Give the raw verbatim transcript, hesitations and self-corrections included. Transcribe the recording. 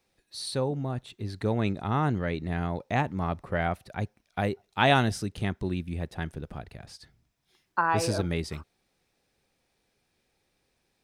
So much is going on right now at Mobcraft. I, I, I honestly can't believe you had time for the podcast. I, this is amazing.